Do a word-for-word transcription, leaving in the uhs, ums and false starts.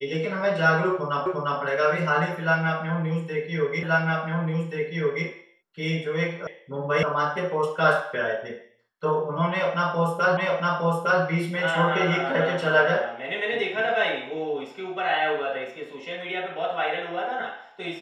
लेकिन हमें जागरूक होना होना पड़ेगा। अभी हाल ही फिलहाल में आपने वो न्यूज देखी होगी फिलहाल में आपने वो न्यूज देखी होगी कि जो एक मुंबई समाज के पोस्टकास्ट पे आए थे, तो उन्होंने अपना पोस्टकास्ट में अपना पोस्टकास्ट बीच में छोड़ के ये कह के चला गया। मैंने मैंने देखा था भाई, वो इसके ऊपर आया हुआ था, इसके सोशल मीडिया पे बहुत वायरल हुआ था ना, तो इस